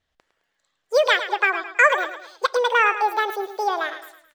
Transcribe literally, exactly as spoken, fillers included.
You got your power over them. You're in the club is dancing fearless.